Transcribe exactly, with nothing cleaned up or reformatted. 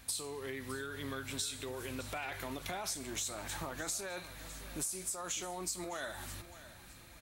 So a rear emergency door in the back on the passenger side. Like I said, the seats are showing some wear.